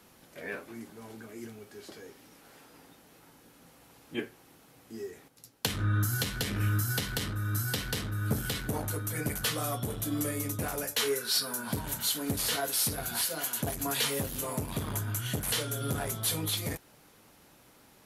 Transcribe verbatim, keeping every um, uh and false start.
Yeah. We, we're gonna eat them with this tape. Yep. Yeah. Walk up in the club with the million dollar ears on, swinging side to side like my hair long, feeling like Tunchi.